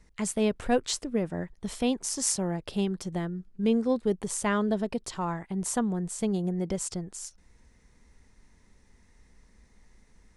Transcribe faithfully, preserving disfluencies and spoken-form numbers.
As they approached the river, the faint susurra came to them, mingled with the sound of a guitar and someone singing in the distance.